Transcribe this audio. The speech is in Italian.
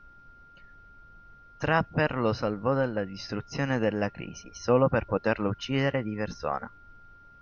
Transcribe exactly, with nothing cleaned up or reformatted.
Trapper lo salvò dalla distruzione della Crisi, solo per poterlo uccidere di persona.